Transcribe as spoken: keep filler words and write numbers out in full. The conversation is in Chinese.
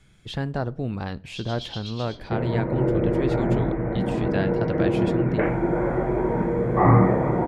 山大的不满使他成了卡里亚公主的追求者，以取代他的白痴兄弟。